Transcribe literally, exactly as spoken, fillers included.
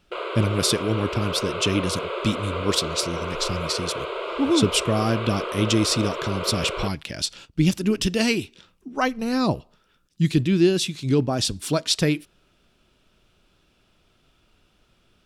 And I'm going to say it one more time so that Jay doesn't beat me mercilessly the next time he sees me. Woo-hoo. Subscribe.ajc.com slash podcast. But you have to do it today, right now. You can do this. You can go buy some flex tape.